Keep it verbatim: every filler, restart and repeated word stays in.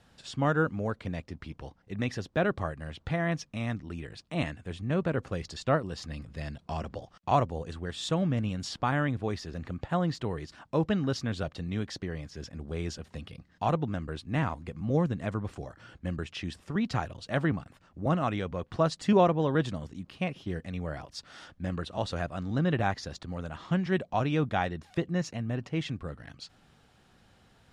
Smarter, more connected people. It makes us better partners, parents, and leaders. And there's no better place to start listening than Audible. Audible is where so many inspiring voices and compelling stories open listeners up to new experiences and ways of thinking. Audible members now get more than ever before. Members choose three titles every month, one audiobook plus two Audible originals that you can't hear anywhere else. Members also have unlimited access to more than one hundred audio-guided fitness and meditation programs.